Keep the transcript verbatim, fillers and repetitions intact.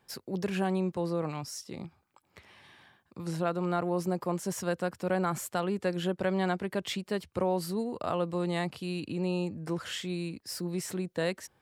s udržaním pozornosti vzhľadom na rôzne konce sveta, ktoré nastali. Takže pre mňa napríklad čítať prózu alebo nejaký iný dlhší súvislý text